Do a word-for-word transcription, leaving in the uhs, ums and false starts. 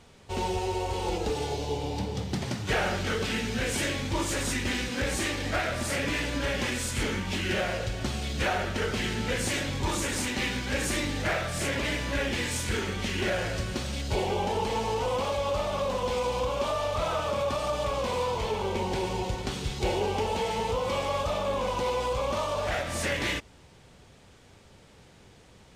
Gel gök inlesin, bu sesi dinlesin, hep seninleyiz Türkiye. Gel gök inlesin, bu sesi dinlesin, hep seninleyiz Türkiye.